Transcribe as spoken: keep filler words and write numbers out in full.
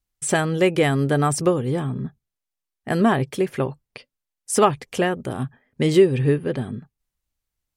Sen legendernas början. En märklig flock, svartklädda med djurhuvuden.